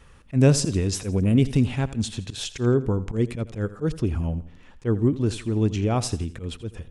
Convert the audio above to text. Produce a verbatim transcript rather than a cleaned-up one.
And thus it is that when anything happens to disturb or break up their earthly home, their rootless religiosity goes with it.